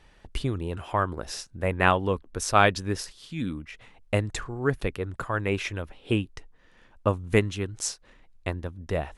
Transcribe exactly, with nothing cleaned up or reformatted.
Puny and harmless, they now looked beside this huge and terrific incarnation of hate, of vengeance, and of death.